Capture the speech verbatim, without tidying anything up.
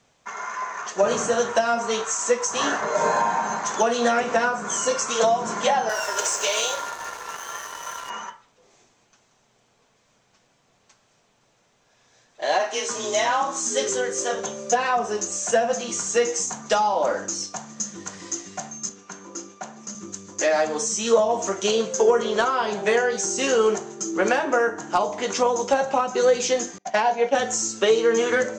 twenty-seven thousand eight hundred sixty, twenty-nine thousand sixty altogether for this game. And that gives me now six hundred seventy thousand seventy-six dollars. And I will see you all for game forty-nine very soon. Remember, help control the pet population. Have your pets spayed or neutered.